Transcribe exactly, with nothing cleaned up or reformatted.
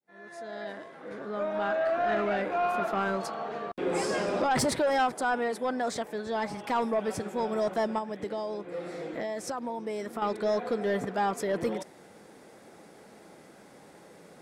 It's a long back away for Fylde. Right, it's currently half time and it's one nil Sheffield United. Callum Robinson, former North End man, with the goal. Uh, Sam Hornby, the Fylde goal, couldn't do anything about it. I think it's